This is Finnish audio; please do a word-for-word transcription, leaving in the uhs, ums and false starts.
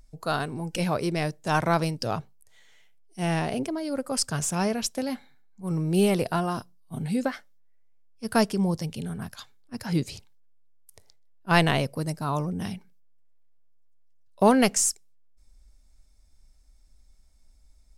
mukaan mun keho imeyttää ravintoa. Ää, enkä mä juuri koskaan sairastele. Mun mieliala on hyvä ja kaikki muutenkin on aika, aika hyvin. Aina ei kuitenkaan ollut näin. Onneksi